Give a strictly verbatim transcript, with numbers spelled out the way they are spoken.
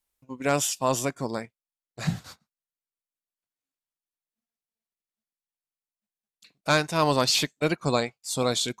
Bu biraz fazla kolay. Ben tamam o zaman şıkları kolay soru aşırı